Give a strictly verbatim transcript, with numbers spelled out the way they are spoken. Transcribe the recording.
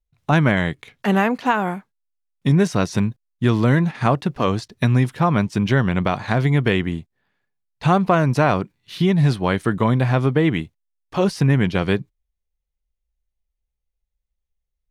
I'm Eric. And I'm Clara. In this lesson, you'll learn how to post and leave comments in German about having a baby. Tom finds out he and his wife are going to have a baby. Post an image of it.